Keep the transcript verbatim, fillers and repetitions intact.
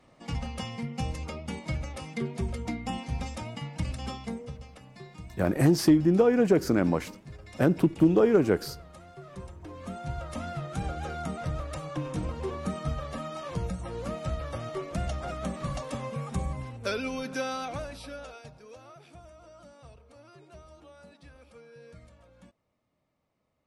Yani en sevdiğinde ayıracaksın en başta. En tuttuğunda ayıracaksın.